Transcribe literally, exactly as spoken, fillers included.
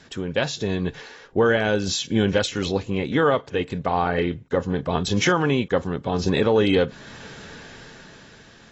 to invest in. Whereas, you know, investors looking at Europe, they could buy government bonds in Germany, government bonds in Italy. Uh,